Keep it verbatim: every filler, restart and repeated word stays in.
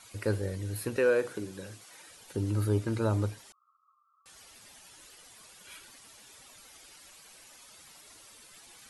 هكذا يعني. بس انت ايه رايك في ال- في النظريتين دول عامه؟